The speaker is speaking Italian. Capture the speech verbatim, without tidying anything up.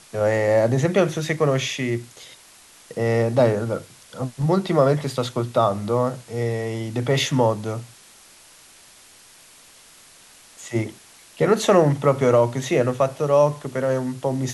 Eh, ad esempio, non so se conosci, eh, dai, allora, ultimamente sto ascoltando eh, i Depeche Mode, sì, che non sono un proprio rock, sì, hanno fatto rock, però è un po' un